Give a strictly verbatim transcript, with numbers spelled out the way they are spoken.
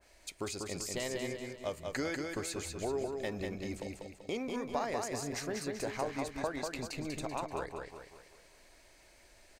versus insanity of good versus world-ending evil. In-group bias is intrinsic to how these parties continue to operate.